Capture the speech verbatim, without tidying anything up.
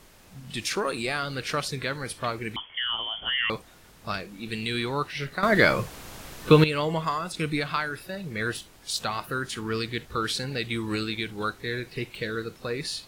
Detroit, yeah, and the trust in government is probably going to be, like, even New York or Chicago. Put me in Omaha, it's going to be a higher thing. Mayor Stothart's a really good person. They do really good work there to take care of the place.